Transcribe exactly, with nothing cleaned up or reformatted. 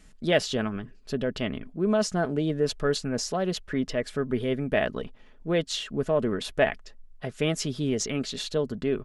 Yes, gentlemen, said D'Artagnan, we must not leave this person the slightest pretext for behaving badly, which, with all due respect, I fancy he is anxious still to do.